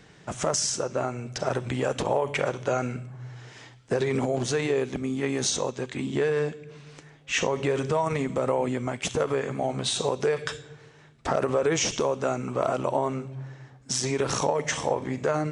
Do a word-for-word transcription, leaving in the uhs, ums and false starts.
نفس زدن، تربیت ها کردن. در این حوزه علمیه صادقیه شاگردانی برای مکتب امام صادق پرورش دادن و الان زیر خاک خوابیدن.